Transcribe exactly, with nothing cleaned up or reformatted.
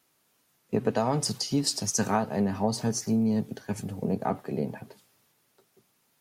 Wir bedauern zutiefst, dass der Rat eine Haushaltslinie betreffend Honig abgelehnt hat.